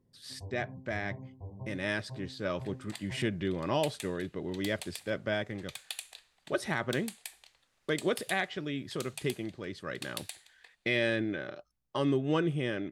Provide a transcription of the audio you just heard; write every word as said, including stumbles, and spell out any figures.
step back and ask yourself, which you should do on all stories, but where we have to step back and go, what's happening? Like, what's actually sort of taking place right now? And uh, on the one hand,